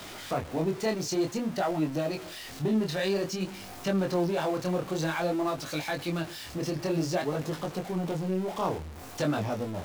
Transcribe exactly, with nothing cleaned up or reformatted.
طيب، وبالتالي سيتم تعويض ذلك بالمدفعية التي تم توضيحها وتمركزها على المناطق الحاكمة مثل تل الزعتر، والتي قد تكون هدفا للمقاومة. تمام. هذا النوع.